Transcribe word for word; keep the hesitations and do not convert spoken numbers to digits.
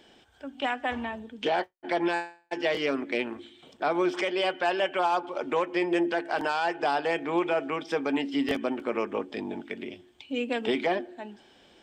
तो क्या करना है गुरुजी? क्या करना चाहिए उनके? अब उसके लिए पहले तो आप दो तीन दिन तक अनाज दालें दूध और दूध से बनी चीजें बंद करो दो तीन दिन के लिए। ठीक है ठीक है।